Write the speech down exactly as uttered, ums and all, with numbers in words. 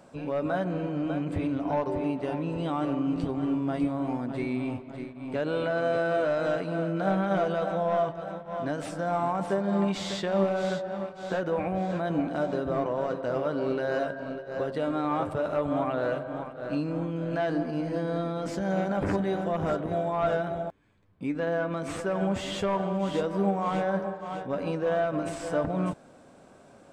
ومن في الأرض جميعا ثم ينجيه كلا إنها لظى نزاعة للشوى تدعو من أدبر وتولى وجمع فأوعى إن الإنسان خلق هلوعا إذا مسه الشر جزوعا وإذا مسه